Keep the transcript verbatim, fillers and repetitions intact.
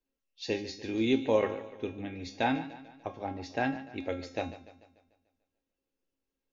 Se distribuye por Turkmenistán, Afganistán y Pakistán.